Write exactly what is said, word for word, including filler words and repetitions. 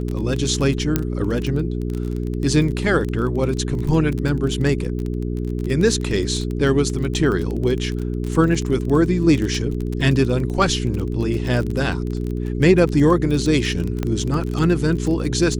a legislature, a regiment, is in character what its component members make it. In this case, there was the material which, furnished with worthy leadership, and it unquestionably had that, made up the organization whose not uneventful existence